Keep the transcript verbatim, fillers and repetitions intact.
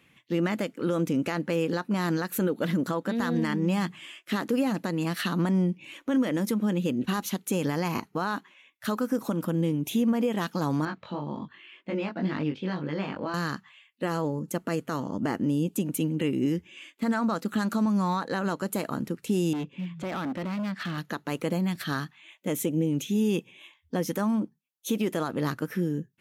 หรือแม้แต่รวมถึงการไปรับงานรักสนุกอะไรของเขาก็ตามนั้นเนี่ยค่ะทุกอย่างตอนนี้ค่ะมันมันเหมือนน้องชุมพลเห็นภาพชัดเจนแล้วแหละว่าเขาก็คือคนคนหนึ่งที่ไม่ได้รักเรามากพอแต่เนี้ยปัญหาอยู่ที่เราแล้วแหละว่าเราจะไปต่อแบบนี้จริงๆหรือถ้าน้องบอกทุกครั้งเข้ามาง้อแล้วเราก็ใจอ่อนทุกทีใจอ่อนก็ได้นะคะกลับไปก็ได้นะคะแต่สิ่งหนึ่งที่เราจะต้องคิดอยู่ตลอดเวลาก็คือ